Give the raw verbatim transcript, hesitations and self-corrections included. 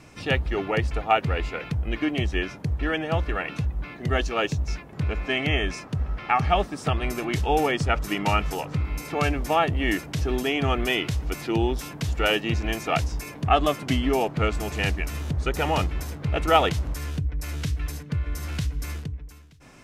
check your waist to height ratio. And the good news is, you're in the healthy range. Congratulations. The thing is, our health is something that we always have to be mindful of. So I invite you to lean on me for tools, strategies, and insights. I'd love to be your personal champion. So come on, let's rally.